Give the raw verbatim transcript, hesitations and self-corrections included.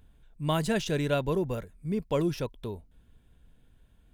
माझ्या शरीराबरोबर मी पळू शकतो.